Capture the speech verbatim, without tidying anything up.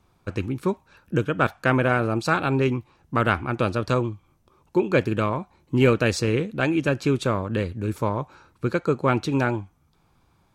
Ở tỉnh Vĩnh Phúc được lắp đặt camera giám sát an ninh, bảo đảm an toàn giao thông. Cũng kể từ đó, nhiều tài xế đã nghĩ ra chiêu trò để đối phó với các cơ quan chức năng.